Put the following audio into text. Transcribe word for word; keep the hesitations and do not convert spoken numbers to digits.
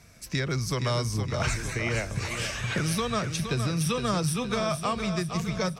Iar în zona Azuga. În zona, citez, în zona Azuga am identificat